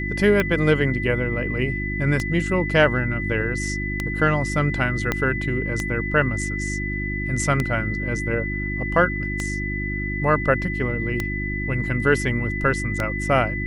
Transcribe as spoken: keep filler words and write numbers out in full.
The two had been living together lately, in this mutual cavern of theirs, the colonel sometimes referred to as their premises, and sometimes as their apartments, more particularly when conversing with persons outside.